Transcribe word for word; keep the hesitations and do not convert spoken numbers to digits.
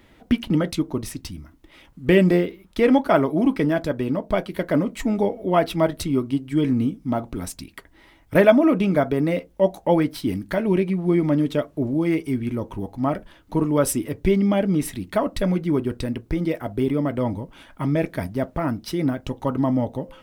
Pikni matiyo kod sitima. Bende ker mokalo Uhuru Kenyatta be nopaki kaka nochungo wach mar tiyo gi jwelni mag plastik. Raila Amolo Odinga be ne ok owe chien kaluwore gi wuoyo manyocha owuoye e wi lokruok mar kor lwasi e piny mar Misri ka otemo jiwo jotend pinje abiriyo madongo, Amerka, Japan, China to kod mamoko